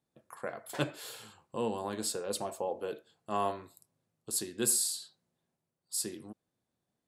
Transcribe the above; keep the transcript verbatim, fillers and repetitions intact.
crap. Oh, well, like I said, that's my fault, but um, let's see, this, let's see,